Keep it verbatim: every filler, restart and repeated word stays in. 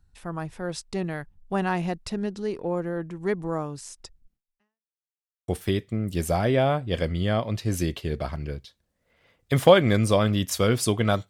for my first dinner, when I had timidly ordered rib roast. Propheten Jesaja, Jeremia und Hesekiel behandelt. Im Folgenden sollen die zwölf sogenannten